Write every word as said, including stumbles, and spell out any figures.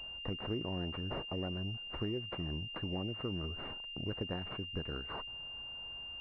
Take three oranges, a lemon, three of gin to one of vermouth, with a dash of bitters.